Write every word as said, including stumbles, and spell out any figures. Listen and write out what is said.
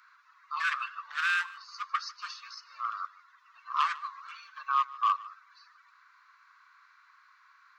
I am an old, superstitious Arab, and I believe in our prophets.